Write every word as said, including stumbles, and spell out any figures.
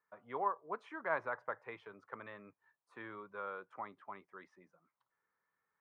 Uh, your what's your guys' expectations coming in to the twenty twenty-three season?